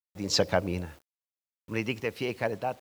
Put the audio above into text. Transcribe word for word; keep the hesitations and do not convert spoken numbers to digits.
credință ca mine. Îmi ridic de fiecare dată